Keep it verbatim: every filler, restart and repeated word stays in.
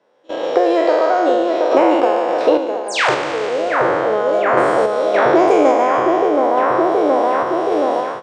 というところに何か意味がある。なぜなら